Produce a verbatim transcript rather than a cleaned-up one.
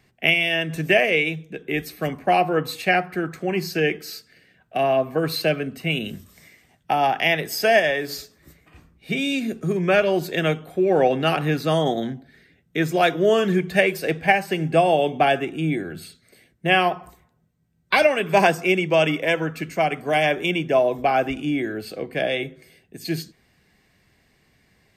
And today, it's from Proverbs chapter twenty-six, uh, verse seventeen. Uh, and it says, "He who meddles in a quarrel not his own is like one who takes a passing dog by the ears." Now, I don't advise anybody ever to try to grab any dog by the ears, okay? It's just...